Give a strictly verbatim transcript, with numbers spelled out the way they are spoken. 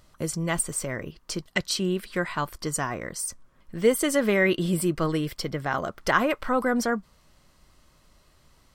is necessary to achieve your health desires. This is a very easy belief to develop. Diet programs are